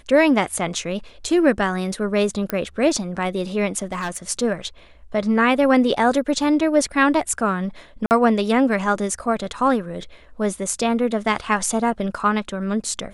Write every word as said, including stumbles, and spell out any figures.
During that century, two rebellions were raised in Great Britain by the adherents of the House of Stuart, but neither when the elder pretender was crowned at Scone, nor when the younger held his court at Holyrood, was the standard of that house set up in Connaught or Munster.